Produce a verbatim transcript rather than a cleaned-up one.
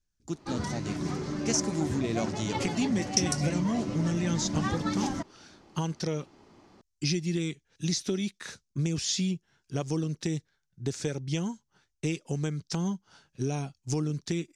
Écoute notre rendez-vous. Qu'est-ce que vous voulez leur dire? Kedi mettait vraiment une alliance importante entre, je dirais, l'historique, mais aussi la volonté de faire bien et en même temps la volonté